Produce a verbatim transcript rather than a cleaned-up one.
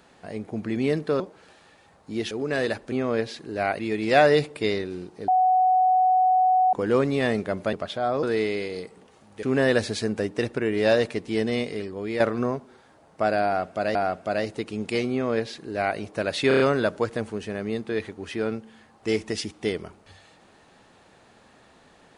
en cumplimiento, y eso, una de las es las prioridades que el, el Colonia en campaña pasado, de, de una de las sesenta y tres prioridades que tiene el gobierno para, para, para este quinquenio es la instalación, la puesta en funcionamiento y ejecución de este sistema.